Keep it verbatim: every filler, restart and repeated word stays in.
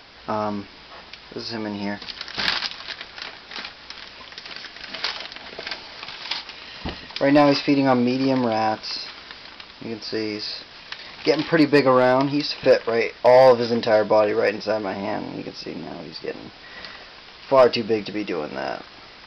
Um, this is him in here. Right now he's feeding on medium rats. You can see he's getting pretty big around. He used to fit right, all of his entire body right inside my hand. You can see now he's getting far too big to be doing that.